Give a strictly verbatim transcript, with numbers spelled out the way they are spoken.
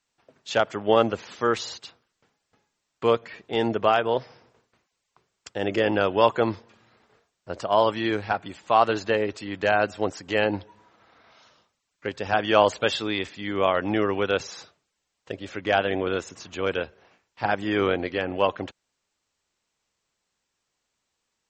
Chapter one, the first book in the Bible. And again, uh, welcome uh, to all of you. Happy Father's Day to you dads once again. Great to have you all, especially if you are newer with us. Thank you for gathering with us. It's a joy to have you. And again, welcome to